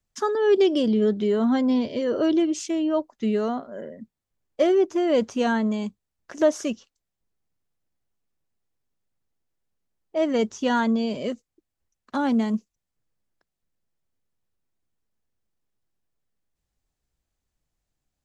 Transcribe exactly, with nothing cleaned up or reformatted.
Sana öyle geliyor diyor. Hani e, öyle bir şey yok diyor. E, Evet evet yani klasik. Evet yani e, aynen.